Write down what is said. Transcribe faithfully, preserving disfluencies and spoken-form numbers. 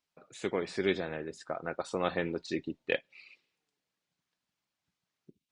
すごいするじゃないですか。なんかその辺の地域って。